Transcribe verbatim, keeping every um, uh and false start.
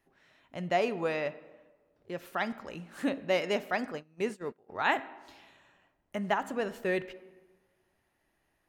And they were, yeah, frankly, they're, they're frankly miserable, right? And that's where the third